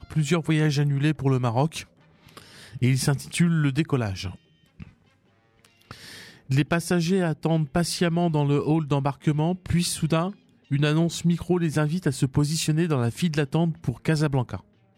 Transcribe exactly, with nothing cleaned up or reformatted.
Plusieurs voyages annulés pour le Maroc et il s'intitule Le décollage. Les passagers attendent patiemment dans le hall d'embarquement, puis soudain, une annonce micro les invite à se positionner dans la file d'attente pour Casablanca.